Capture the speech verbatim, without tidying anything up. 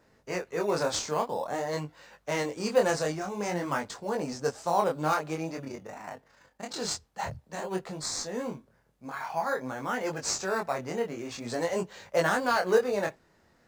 it, it was a struggle. And, and even as a young man in my twenties, the thought of not getting to be a dad, that just, that, that would consume my heart and my mind. It would stir up identity issues. And, and, and I'm not living in a